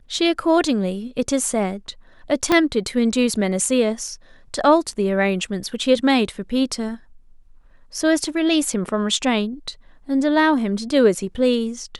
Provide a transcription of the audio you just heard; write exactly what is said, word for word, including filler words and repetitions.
She accordingly, it is said, attempted to induce Menecius to alter the arrangements which he had made for Peter, so as to release him from restraint and allow him to do as he pleased.